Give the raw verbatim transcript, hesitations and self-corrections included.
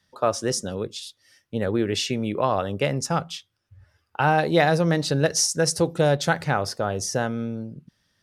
podcast listener, which, you know, we would assume you are, then get in touch. Uh, yeah, as I mentioned, let's let's talk uh, Trackhouse, guys. Um,